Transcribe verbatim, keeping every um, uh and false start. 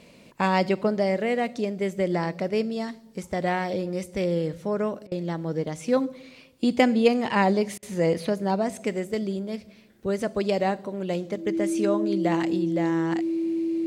A Yoconda Herrera, quien desde la Academia estará en este foro en la moderación, y también a Alex Suárez Navas, que desde el I N E pues apoyará con la interpretación y la, y la